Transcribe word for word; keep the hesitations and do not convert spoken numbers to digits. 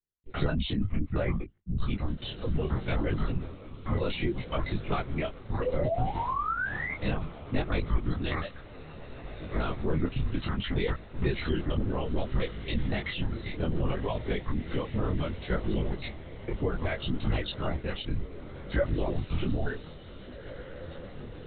Clemson can play the Seahawks above everything. Plus, you fucking talking up. You know, that might be the limit. Now, we're looking at some clear. This is the raw pick in next year. And one of raw pick who go for about Trevor Lawrence. The quarterbacks in tonight's contest. Trevor Lawrence is a more